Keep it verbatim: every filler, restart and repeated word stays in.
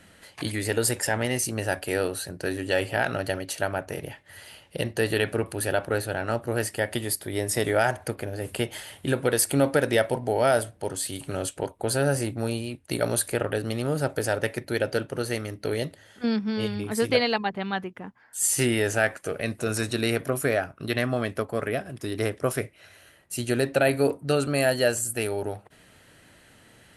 Y yo hice los exámenes y me saqué dos. Entonces yo ya dije, ah, no, ya me eché la materia. Entonces yo le propuse a la profesora, no, profe, es que, a que yo estudié en serio harto, que no sé qué. Y lo peor es que uno perdía por bobadas, por signos, por cosas así muy, digamos que errores mínimos, a pesar de que tuviera todo el procedimiento bien. Ujú, Eh, eso sí, la tiene la matemática. Sí, exacto. Entonces yo le dije, profe, ah, yo en ese momento corría, entonces yo le dije, profe, si yo le traigo dos medallas de oro,